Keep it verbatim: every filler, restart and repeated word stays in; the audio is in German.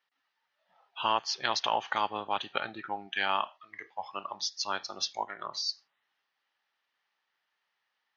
Harts erste Aufgabe war die Beendigung der angebrochenen Amtszeit seines Vorgängers.